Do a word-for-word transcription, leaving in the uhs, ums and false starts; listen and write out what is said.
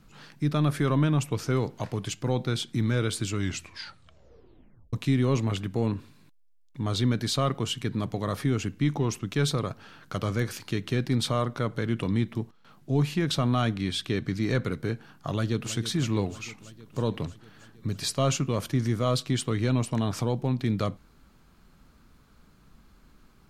ήταν αφιερωμένα στο Θεό από τις πρώτες ημέρες της ζωής τους. Ο Κύριος μας λοιπόν, μαζί με τη σάρκωση και την απογραφίωση πίκοος του Καίσαρα, καταδέχθηκε και την σάρκα περί τομή του, όχι εξ ανάγκης και επειδή έπρεπε, αλλά για τους εξής λόγους. Πρώτον, με τη στάση του αυτή διδάσκει στο γένος των ανθρώπων την ταπεινή